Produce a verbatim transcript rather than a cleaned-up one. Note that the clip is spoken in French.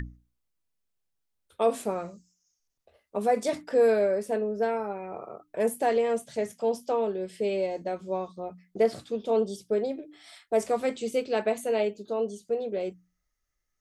Enfin, on va dire que ça nous a installé un stress constant, le fait d'avoir, euh, d'être tout le temps disponible. Parce qu'en fait, tu sais que la personne, elle est tout le temps disponible. Elle est